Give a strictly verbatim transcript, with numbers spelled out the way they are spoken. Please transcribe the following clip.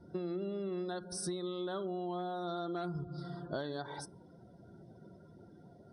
النفس اللوامة أيحسب